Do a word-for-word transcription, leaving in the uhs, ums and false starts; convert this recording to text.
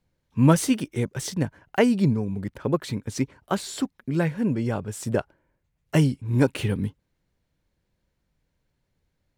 ꯃꯁꯤꯒꯤ ꯑꯦꯞ ꯑꯁꯤꯅ ꯑꯩꯒꯤ ꯅꯣꯡꯃꯒꯤ ꯊꯕꯛꯁꯤꯡ ꯑꯁꯤ ꯑꯁꯨꯛ ꯂꯥꯏꯍꯟꯕ ꯌꯥꯕꯁꯤꯗ ꯑꯩ ꯉꯛꯈꯤꯔꯝꯃꯤ꯫